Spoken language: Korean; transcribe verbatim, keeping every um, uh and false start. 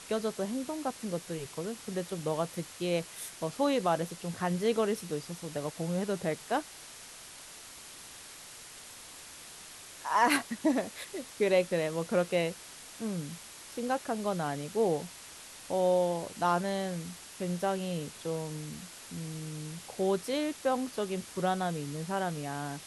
느껴졌던 행동 같은 것들이 있거든? 근데 좀 너가 듣기에 어, 소위 말해서 좀 간질거릴 수도 있어서 내가 공유해도 될까? 아, 그래, 그래. 뭐 그렇게, 음, 심각한 건 아니고, 어, 나는 굉장히 좀, 음, 고질병적인 불안함이 있는 사람이야.